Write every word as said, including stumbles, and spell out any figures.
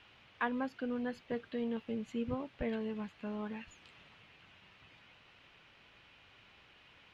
Armas con un aspecto inofensivo pero devastadoras.